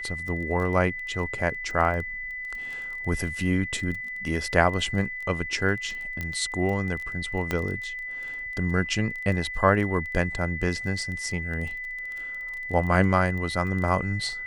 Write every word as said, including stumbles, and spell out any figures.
efforts of the warlike Chilkat tribe with a view to the establishment of a church and school in their principal village. The merchant and his party were bent on business and scenery, while my mind was on the mountains